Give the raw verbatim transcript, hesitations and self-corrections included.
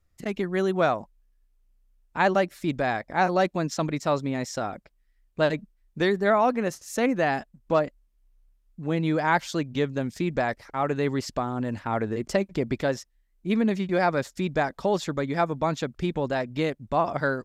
take it really well. I like feedback. I like when somebody tells me I suck. Like, they're, they're all going to say that, but when you actually give them feedback, how do they respond and how do they take it? Because even if you have a feedback culture, but you have a bunch of people that get butthurt